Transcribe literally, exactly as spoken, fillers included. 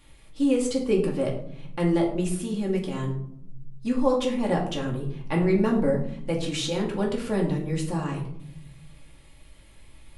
He is to think of it, and let me see him again. You hold your head up, Johnny, and remember that you shan't want a friend on your side.